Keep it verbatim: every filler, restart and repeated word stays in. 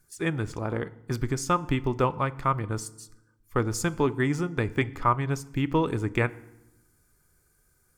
in this letter is because some people don't like communists, for the simple reason they think communist people is against